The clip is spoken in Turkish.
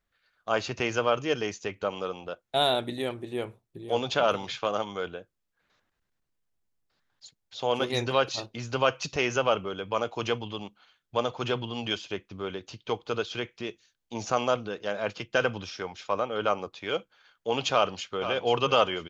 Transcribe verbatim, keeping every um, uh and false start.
Ayşe teyze vardı ya Lay's reklamlarında. Ha, biliyorum biliyorum biliyorum. Onu çağırmış falan böyle. Sonra Çok izdivaç enteresan. izdivaççı teyze var böyle. Bana koca bulun. Bana koca bulun diyor sürekli böyle. TikTok'ta da sürekli insanlar da yani erkeklerle buluşuyormuş falan öyle anlatıyor. Onu çağırmış böyle. Orada da arıyor